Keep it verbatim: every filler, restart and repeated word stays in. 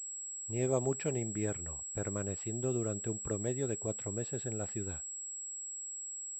Nieva mucho en invierno, permaneciendo durante un promedio de cuatro meses en la ciudad.